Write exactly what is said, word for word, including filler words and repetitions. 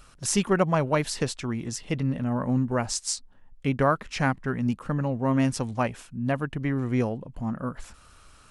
The secret of my wife's history is hidden in our own breasts, a dark chapter in the criminal romance of life, never to be revealed upon earth.